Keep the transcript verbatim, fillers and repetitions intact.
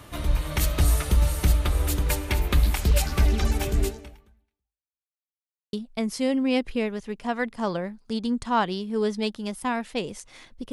And soon reappeared with recovered color, leading Toddy, who was making a sour face, because